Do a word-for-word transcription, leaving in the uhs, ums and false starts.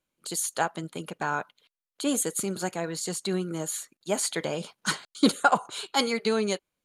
just stop and think about, geez, it seems like I was just doing this yesterday, you know, and you're doing it